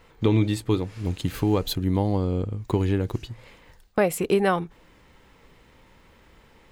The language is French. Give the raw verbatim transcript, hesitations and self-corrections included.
dont nous disposons. Donc il faut absolument euh, corriger la copie. Ouais, c'est énorme.